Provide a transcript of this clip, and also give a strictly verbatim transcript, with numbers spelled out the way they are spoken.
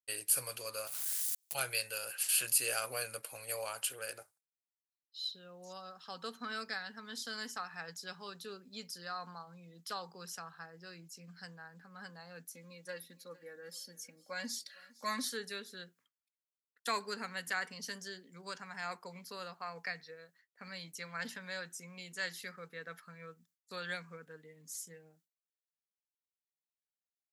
这么多的外面的世界啊，外面的朋友啊之类的。是，我好多朋友感觉他们生了小孩之后就一直要忙于照顾小孩，就已经很难，他们很难有精力再去做别的事情，光是光是就是照顾他们家庭，甚至如果他们还要工作的话，我感觉他们已经完全没有精力再去和别的朋友做任何的联系了。